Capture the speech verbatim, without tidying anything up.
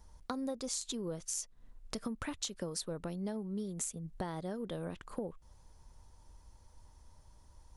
Under the Stuarts, the Comprachicos were by no means in bad odor at court.